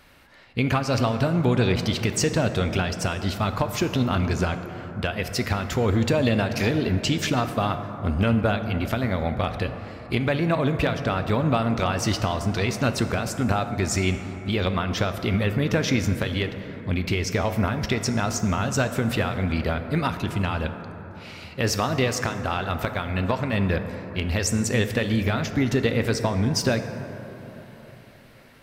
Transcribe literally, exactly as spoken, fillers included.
In Kaiserslautern wurde richtig gezittert und gleichzeitig war Kopfschütteln angesagt, da F C K-Torhüter Lennart Grill im Tiefschlaf war und Nürnberg in die Verlängerung brachte. Im Berliner Olympiastadion waren dreißigtausend Dresdner zu Gast und haben gesehen, wie ihre Mannschaft im Elfmeterschießen verliert. Und die T S G Hoffenheim steht zum ersten Mal seit fünf Jahren wieder im Achtelfinale. Es war der Skandal am vergangenen Wochenende. In Hessens elfter Liga spielte der F S V Münster